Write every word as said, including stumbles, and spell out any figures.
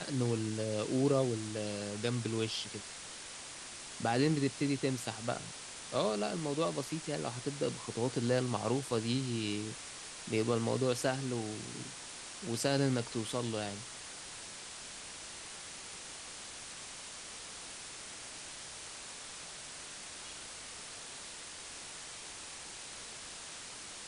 الدقن والقورة والجنب الوش كده، بعدين بتبتدي تمسح بقى. اه لا الموضوع بسيط يعني، لو هتبدأ بالخطوات اللي هي المعروفة دي بيبقى الموضوع سهل و... وسهل انك توصل له يعني.